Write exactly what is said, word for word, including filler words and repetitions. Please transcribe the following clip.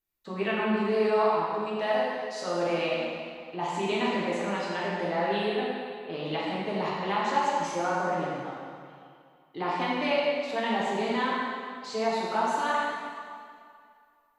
subieron un video a Twitter sobre las sirenas que empezaron a sonar en Tel Aviv, eh, la gente en las playas y se va corriendo. La gente suena la sirena, llega a su casa